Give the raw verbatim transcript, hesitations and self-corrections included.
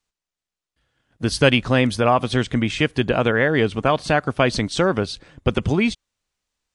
The study claims that officers can be shifted to other areas without sacrificing service, but the police